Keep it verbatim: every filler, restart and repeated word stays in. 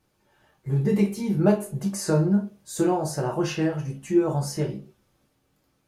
Le détective Matt Dixon se lance à la recherche du tueur en série.